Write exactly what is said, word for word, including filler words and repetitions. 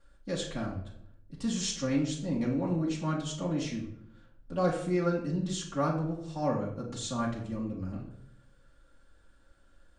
Yes, Count, it is a strange thing, and one which might astonish you, but I feel an indescribable horror at the sight of yonder man.